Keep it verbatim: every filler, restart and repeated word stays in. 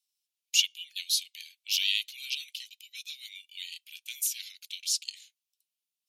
Przypomniał sobie, że jej koleżanki opowiadały mu o jej pretensjach aktorskich.